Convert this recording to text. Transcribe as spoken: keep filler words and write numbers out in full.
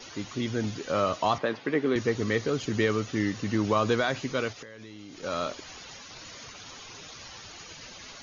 the Cleveland uh, offense, particularly Baker Mayfield, should be able to to do well. They've actually got a fairly uh,